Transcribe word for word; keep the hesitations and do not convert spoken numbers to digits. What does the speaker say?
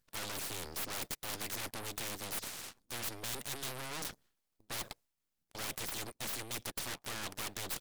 other things. Like, uh, the example we gave is there's men in the world, but like if you if you meet the top dog, that dude's